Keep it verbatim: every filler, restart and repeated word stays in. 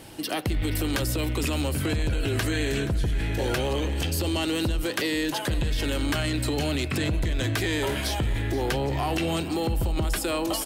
I keep it to myself cause I'm afraid of the rage. Oh, some man will never age, conditioning mind to only think in a cage. Whoa, I want more for myself.